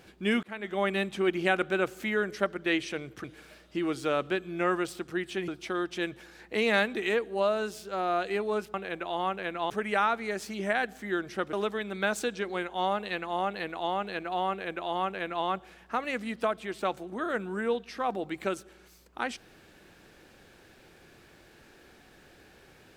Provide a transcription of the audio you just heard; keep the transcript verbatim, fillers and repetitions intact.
knew kind of going into it, he had a bit of fear and trepidation. He was a bit nervous to preach in the church, and and it was uh, it was on and on and on. Pretty obvious he had fear and trepidation. Delivering the message, it went on and on and on and on and on and on. How many of you thought to yourself, well, we're in real trouble because I... Sh-